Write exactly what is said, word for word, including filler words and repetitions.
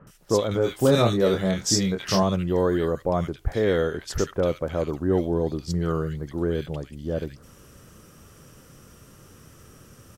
So, and the Flynn, on the other hand, seeing that Tron and Yori are a bonded pair, it's tripped out by how the real world is mirroring the grid, like, yet again.